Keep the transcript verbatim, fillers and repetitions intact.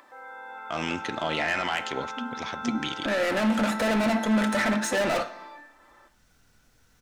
انا ممكن اه يعني انا معاكي برضه لحد كبير يعني. آه، انا ممكن اختار ان انا اكون مرتاحه نفسيا اكتر.